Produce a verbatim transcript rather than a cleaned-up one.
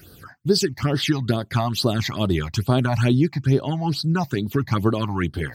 Visit carshield.com slash audio to find out how you can pay almost nothing for covered auto repair.